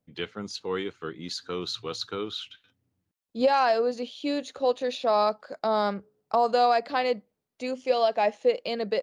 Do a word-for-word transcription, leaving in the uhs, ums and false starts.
difference for you for East Coast, West Coast? Yeah, it was a huge culture shock. Um, although I kind of do feel like I fit in a bit